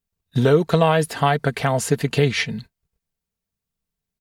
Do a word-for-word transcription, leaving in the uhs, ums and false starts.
Localized hypercalcification.